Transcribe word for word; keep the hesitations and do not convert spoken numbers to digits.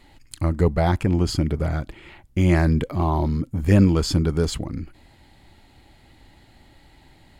Uh, go back and listen to that, and um, then listen to this one.